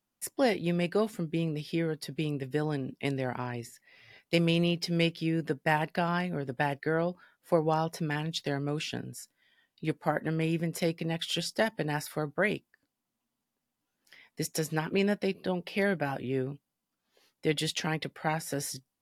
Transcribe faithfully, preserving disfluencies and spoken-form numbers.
Split, you may go from being the hero to being the villain in their eyes. They may need to make you the bad guy or the bad girl for a while to manage their emotions. Your partner may even take an extra step and ask for a break. This does not mean that they don't care about you. They're just trying to process